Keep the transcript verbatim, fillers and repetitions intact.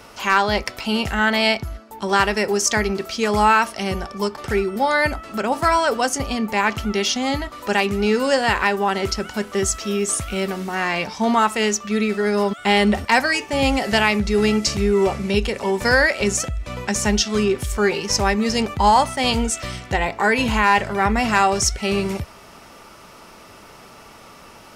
metallic paint on it. A lot of it was starting to peel off and look pretty worn, but overall it wasn't in bad condition. But I knew that I wanted to put this piece in my home office, beauty room, and everything that I'm doing to make it over is essentially free. So I'm using all things that I already had around my house, paying